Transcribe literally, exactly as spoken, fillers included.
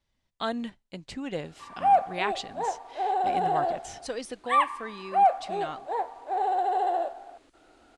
unintuitive uh, reactions in the markets. So is the goal for you to not